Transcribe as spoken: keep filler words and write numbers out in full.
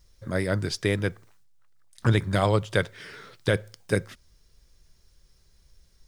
I understand that and acknowledge that that that